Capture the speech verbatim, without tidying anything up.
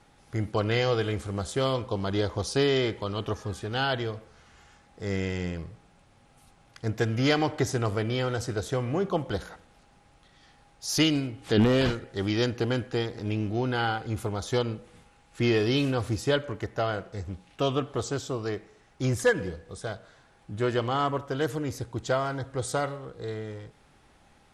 pimponeo de la información con María José, con otros funcionarios. Eh, entendíamos que se nos venía una situación muy compleja, sin tener evidentemente ninguna información fidedigna oficial, porque estaba en todo el proceso de incendio. O sea, yo llamaba por teléfono y se escuchaban explosar eh,